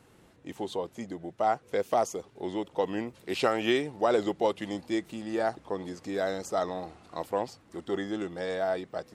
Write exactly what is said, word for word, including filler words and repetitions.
Il faut sortir de Beauport, faire face aux autres communes, échanger, voir les opportunités qu'il y a, qu'on dise qu'il y a un salon en France, et autoriser le maire à y participer.